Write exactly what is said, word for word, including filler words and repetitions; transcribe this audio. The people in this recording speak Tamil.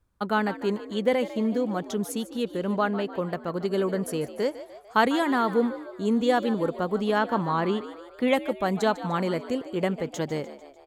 மாகாணத்தின் இதர ஹிந்து மற்றும் சீக்கிய பெரும்பான்மை கொண்ட பகுதிகளுடன் சேர்த்து, ஹரியானாவும் இந்தியாவின் ஒரு பகுதியாக மாறி கிழக்கு பஞ்சாப் மாநிலத்தில் இடம்பெற்றது.